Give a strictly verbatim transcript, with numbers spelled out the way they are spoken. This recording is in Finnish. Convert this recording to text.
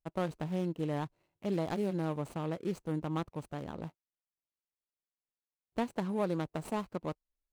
toista henkilöä, ellei ajoneuvossa ole istuinta matkustajalle. Tästä huolimatta sähköpotkujen